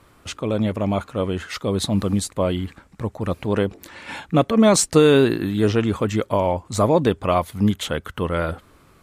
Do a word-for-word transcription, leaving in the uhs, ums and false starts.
Szkolenie w ramach Krajowej Szkoły Sądownictwa i Prokuratury. Natomiast jeżeli chodzi o zawody prawnicze, które